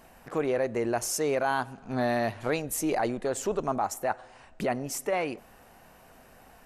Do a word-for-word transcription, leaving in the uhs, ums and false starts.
Corriere della Sera, eh, Renzi aiuti al Sud, ma basta piagnistei.